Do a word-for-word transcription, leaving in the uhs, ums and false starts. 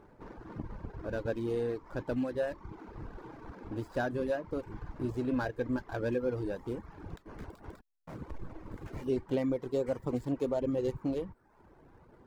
और अगर ये ख़त्म हो जाए, डिस्चार्ज हो जाए, तो इजीली मार्केट में अवेलेबल हो जाती है। ये क्लेम मीटर के अगर फंक्शन के बारे में देखेंगे